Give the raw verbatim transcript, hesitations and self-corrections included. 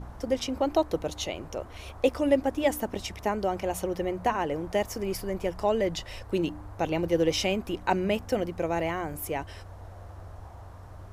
del cinquantotto per cento, e con l'empatia sta precipitando anche la salute mentale. Un terzo degli studenti al college, quindi parliamo di adolescenti, ammettono di provare ansia.